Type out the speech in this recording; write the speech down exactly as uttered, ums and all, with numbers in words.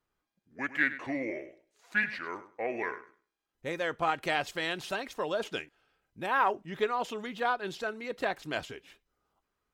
Wicked Cool. Feature alert. Hey there, podcast fans. Thanks for listening. Now, you can also reach out and send me a text message.